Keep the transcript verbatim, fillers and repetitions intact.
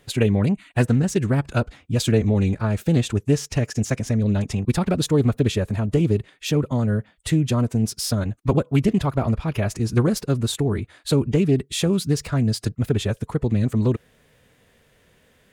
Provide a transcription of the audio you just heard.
Yesterday morning, as the message wrapped up yesterday morning, I finished with this text in Second Samuel nineteen. We talked about the story of Mephibosheth and how David showed honor to Jonathan's son. But what we didn't talk about on the podcast is the rest of the story. So David shows this kindness to Mephibosheth, the crippled man from Lodebar.